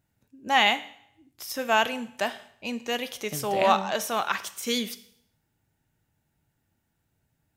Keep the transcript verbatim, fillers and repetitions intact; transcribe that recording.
Nej, tyvärr inte. Inte riktigt inte så, så aktivt